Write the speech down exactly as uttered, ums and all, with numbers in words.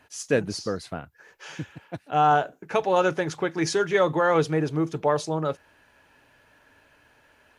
said the Spurs fan. uh, a couple other things quickly. Sergio Aguero has made his move to Barcelona.